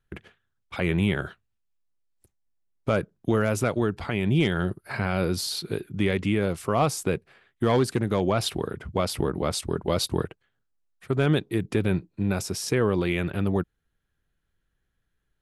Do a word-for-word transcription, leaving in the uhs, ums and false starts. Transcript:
pioneer. But whereas that word pioneer has the idea for us that you're always going to go westward, westward, westward, westward. For them, it, it didn't necessarily, and, and the word